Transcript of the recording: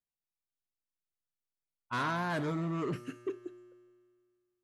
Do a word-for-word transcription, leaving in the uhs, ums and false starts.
Ah, no, no, no.